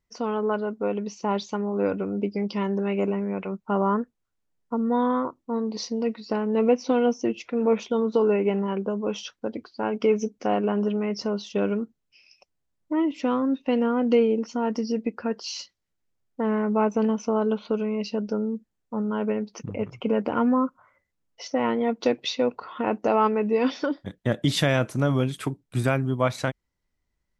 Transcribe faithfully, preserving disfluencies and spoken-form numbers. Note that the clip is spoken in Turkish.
Sonraları böyle bir sersem oluyorum. Bir gün kendime gelemiyorum falan. Ama onun dışında güzel. Nöbet sonrası üç gün boşluğumuz oluyor genelde. O boşlukları güzel gezip değerlendirmeye çalışıyorum. Yani şu an fena değil. Sadece birkaç e, bazen hastalarla sorun yaşadım. Onlar beni bir tık Hı hı. etkiledi ama işte yani yapacak bir şey yok. Hayat devam ediyor. Ya iş hayatına böyle çok güzel bir başlangıç